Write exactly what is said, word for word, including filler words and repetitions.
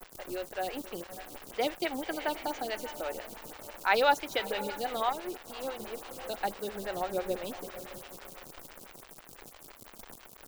e outra, enfim, deve ter muitas adaptações dessa história. Aí eu assisti a de dois mil e dezenove e eu indico a de dois mil e dezenove, obviamente.